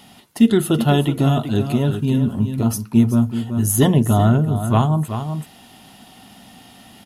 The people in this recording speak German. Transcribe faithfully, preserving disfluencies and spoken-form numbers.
Titelverteidiger Algerien und Gastgeber Senegal waren